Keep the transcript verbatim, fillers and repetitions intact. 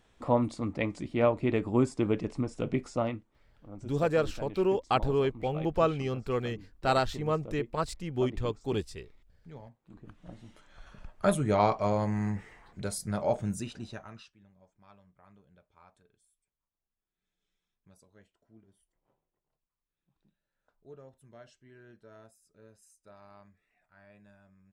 kommt und denkt sich, ja, okay, der Größte wird jetzt Mister Big sein. দু হাজার সতেরো আঠারোয় পঙ্গপাল নিয়ন্ত্রণে তারা সীমান্তে পাঁচটি বৈঠক করেছে। Also ja, ähm, das eine offensichtliche Anspielung auf Marlon Brando in der Pate ist. Was auch recht cool ist. Oder auch zum Beispiel, dass es da eine